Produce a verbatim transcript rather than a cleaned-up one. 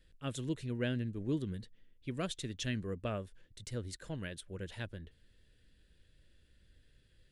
After looking around in bewilderment, he rushed to the chamber above to tell his comrades what had happened.